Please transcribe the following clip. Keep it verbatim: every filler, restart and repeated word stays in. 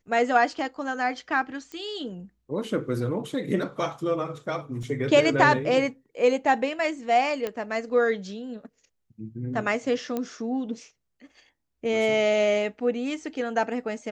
Mas eu acho que é com o Leonardo DiCaprio, sim. Poxa, pois eu não cheguei na parte do Leonardo DiCaprio, não cheguei a Que ele terminar tá, ele ainda. ele, ele tá bem mais velho, tá mais gordinho, tá Uhum. mais rechonchudo. Poxa, É por isso que não dá pra reconhecer